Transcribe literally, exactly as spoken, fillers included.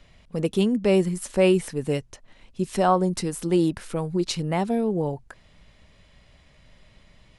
When the king bathed his face with it, he fell into a sleep from which he never awoke.